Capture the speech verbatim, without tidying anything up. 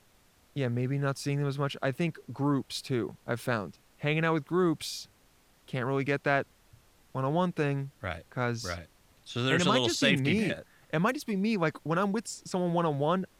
yeah, maybe not seeing them as much. I think groups too, I've found. Hanging out with groups, can't really get that one-on-one thing. Right. Cause, right. So there's a little safety net. It might just be me. Like when I'm with someone one-on-one,